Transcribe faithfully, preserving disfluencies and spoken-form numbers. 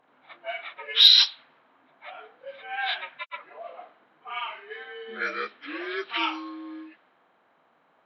मेरा